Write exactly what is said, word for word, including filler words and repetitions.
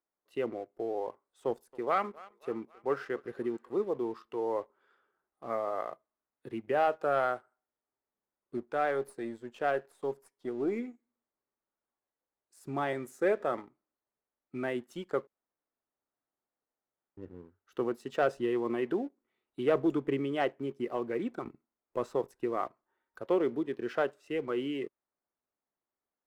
тему по софт-скиллам, тем больше я приходил к выводу, что э, ребята пытаются изучать софт-скиллы с майндсетом найти как... Mm-hmm. Что вот сейчас я его найду, и я буду применять некий алгоритм по софт-скиллам, который будет решать все мои